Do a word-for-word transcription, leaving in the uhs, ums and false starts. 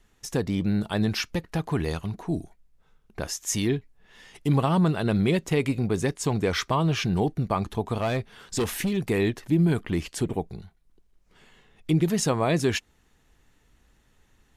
Mister Dieben einen spektakulären Coup. Das Ziel? Im Rahmen einer mehrtägigen Besetzung der spanischen Notenbankdruckerei so viel Geld wie möglich zu drucken. In gewisser Weise